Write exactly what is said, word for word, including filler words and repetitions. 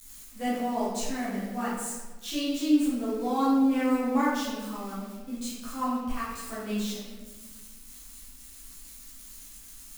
Then all turn at once, changing from the long, narrow marching column into compact formation.